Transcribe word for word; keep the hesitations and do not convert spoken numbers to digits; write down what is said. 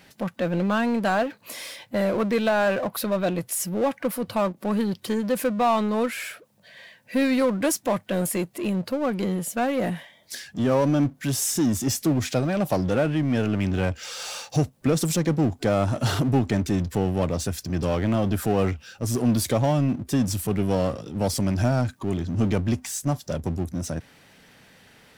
sportevenemang där. Eh, och det lär också vara väldigt svårt att få tag på hyrtider för banor. Hur gjorde sporten sitt intåg i Sverige? Ja, men precis. I storstäderna i alla fall, där är det ju mer eller mindre hopplöst att försöka boka, boka en tid på vardags eftermiddagarna. Och du får, alltså, om du ska ha en tid så får du vara, vara som en hök och liksom hugga blixtsnabbt där på bokningssajten.